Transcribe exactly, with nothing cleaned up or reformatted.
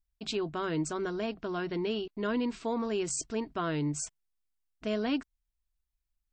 bones on the leg below the knee, known informally as splint bones. Their legs